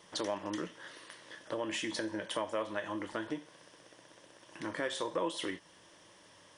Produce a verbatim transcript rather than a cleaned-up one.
to one hundred. Don't want to shoot anything at twelve thousand eight hundred, thank you. Okay, so those three.